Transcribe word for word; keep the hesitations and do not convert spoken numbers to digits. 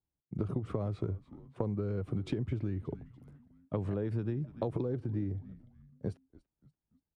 de groepsfase van de, van de Champions League op. Overleefde die? Overleefde die. En